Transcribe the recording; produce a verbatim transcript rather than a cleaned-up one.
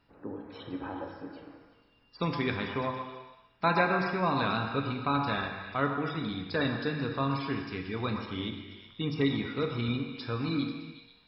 多期盼的事情。宋楚瑜还说，大家都希望两岸和平发展，而不是以战争的方式解决问题，并且以和平、诚意、